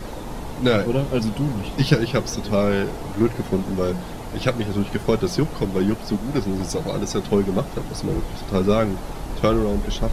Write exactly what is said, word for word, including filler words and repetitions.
Nein. Oder? Also du nicht. Ich, ich hab's total blöd gefunden, weil ich habe mich natürlich gefreut, dass Jupp kommt, weil Jupp so gut ist und es auch alles sehr toll gemacht hat, muss man wirklich total sagen. Turnaround geschafft.